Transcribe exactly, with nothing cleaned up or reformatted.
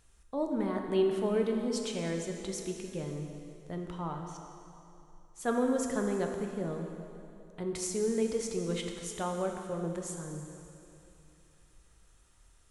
Old Matt leaned forward in his chair as if to speak again, then paused. Someone was coming up the hill, and soon they distinguished the stalwart form of the sun.